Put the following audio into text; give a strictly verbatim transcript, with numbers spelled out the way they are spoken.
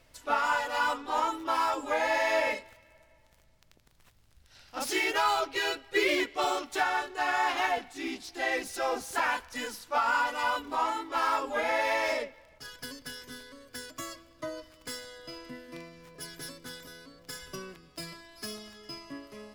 But I'm on my way. I've seen all good people turn their heads each day, so satisfied I'm on my way.